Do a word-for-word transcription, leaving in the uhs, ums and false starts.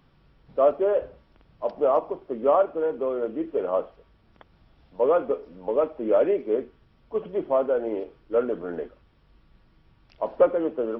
ताकि अपने आप को तैयार करें दौर नबीद के लिहाज से। बगैर बगैर तैयारी के कुछ भी फायदा नहीं है लड़ने भिड़ने का। अब तक का जो तजुर्बा